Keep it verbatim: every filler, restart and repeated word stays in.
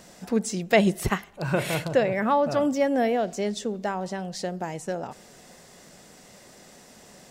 不及备载对，然后中间呢也有接触到像深白色老